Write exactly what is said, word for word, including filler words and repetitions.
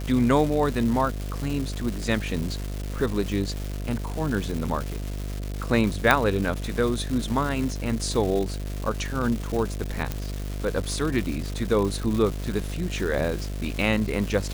do no more than mark claims to exemptions, privileges, and corners in the market, claims valid enough to those whose minds and souls are turned towards the past, but absurdities to those who look to the future as the end and justification